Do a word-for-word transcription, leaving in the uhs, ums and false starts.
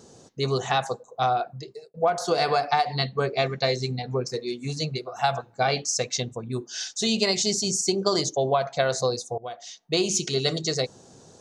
they will have a uh, whatsoever ad network, advertising networks that you're using, they will have a guide section for you. So you can actually see single is for what, carousel is for what. Basically, let me just